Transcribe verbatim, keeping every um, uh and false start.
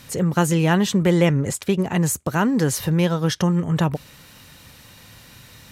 Im brasilianischen Belém ist wegen eines Brandes für mehrere Stunden unterbrochen.